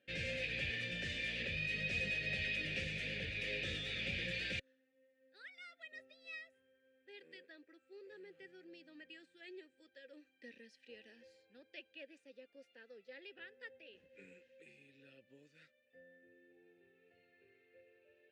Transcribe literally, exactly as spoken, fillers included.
Hola, buenos días. Verte tan profundamente dormido me dio sueño, Futaro. Te resfriarás. No te quedes allá acostado, ya levántate. ¿Y la boda?